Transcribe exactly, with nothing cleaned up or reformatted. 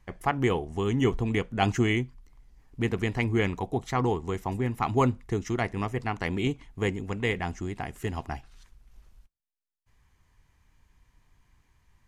phát biểu với nhiều thông điệp đáng chú ý. Biên tập viên Thanh Huyền có cuộc trao đổi với phóng viên Phạm Huân, thường trú Đài Tiếng nói Việt Nam tại Mỹ về những vấn đề đáng chú ý tại phiên họp này.